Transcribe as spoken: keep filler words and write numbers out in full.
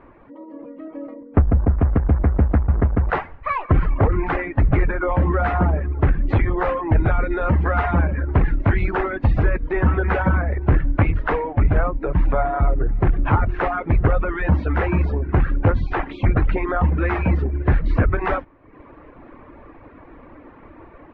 Came out blazing, stepping up.